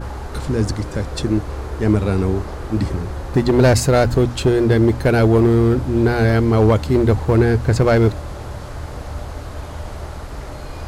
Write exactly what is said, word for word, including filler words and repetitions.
ክፍለ ዝግጅታችን ያመራነው እንዲህ ነው። የጅምላ ስርዓቶች እንደሚከናወኑና ያማዋኪ እንደሆነ ከሰብአዊ